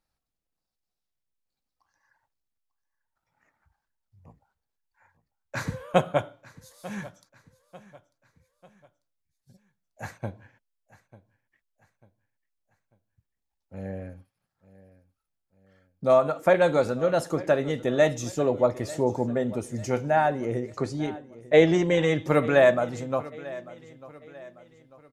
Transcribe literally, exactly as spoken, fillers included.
Eh. No, no, fai una cosa, non ascoltare niente, leggi solo qualche suo commento sui giornali e così elimini il problema, dici no